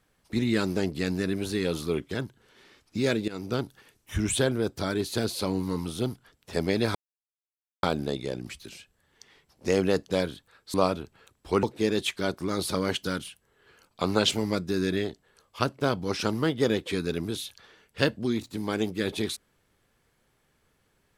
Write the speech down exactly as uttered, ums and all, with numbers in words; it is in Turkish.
bir yandan genlerimize yazılırken diğer yandan türsel ve tarihsel savunmamızın temeli haline gelmiştir. Devletler, sınırlar, politik yere çıkartılan savaşlar, anlaşma maddeleri, hatta boşanma gerekçelerimiz hep bu ihtimalin gerçek